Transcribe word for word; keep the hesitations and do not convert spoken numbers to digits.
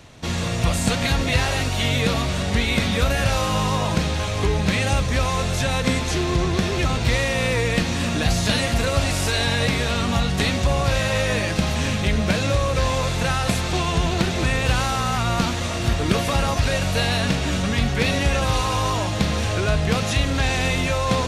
Posso cambiare anch'io, migliorerò come la pioggia di giugno che lascia dietro di sé il maltempo e in bello lo trasformerà. Lo farò per te, mi impegnerò, la pioggia in me.